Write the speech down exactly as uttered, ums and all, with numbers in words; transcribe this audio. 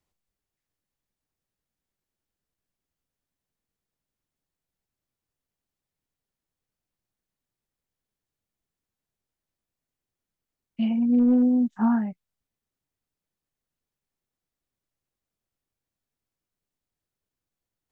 ええ、はい。